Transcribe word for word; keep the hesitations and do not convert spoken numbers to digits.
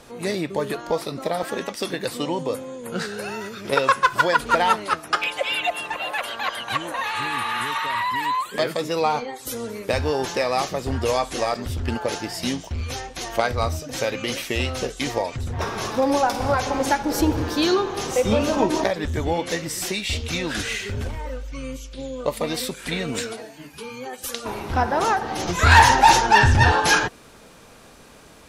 E aí, pode, posso entrar? Eu falei, tá pensando o que é suruba? É, vou entrar. Vai fazer lá. Pega o T lá, faz um drop lá no Supino quarenta e cinco. Faz lá a série bem feita e volta. Vamos lá, vamos lá. Começar com cinco quilos. cinco? Cara, ele pegou o halter de seis quilos. Pra fazer supino. Cada lado.